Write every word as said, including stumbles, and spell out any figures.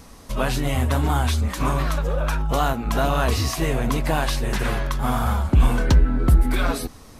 важнее домашних, ну ладно, давай, счастливо, не кашляй, друг. А, ну.